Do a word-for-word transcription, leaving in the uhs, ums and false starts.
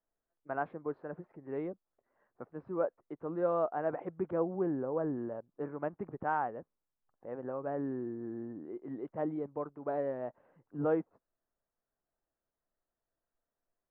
ما انا عشان بص انا في اسكندريه، ففي نفس الوقت ايطاليا انا بحب جو اللي هو ال- الرومانتك بتاعها ده، فاهم؟ اللي هو بقى ال- الايطاليان برضو بقى لايف.